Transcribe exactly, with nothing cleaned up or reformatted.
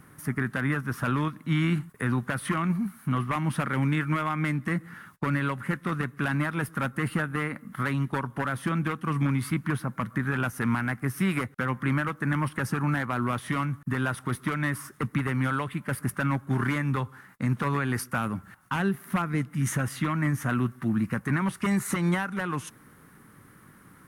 Secretarías de Salud y Educación, nos vamos a reunir nuevamente con el objeto de planear la estrategia de reincorporación de otros municipios a partir de la semana que sigue. Pero primero tenemos que hacer una evaluación de las cuestiones epidemiológicas que están ocurriendo en todo el estado. Alfabetización en salud pública. Tenemos que enseñarle a los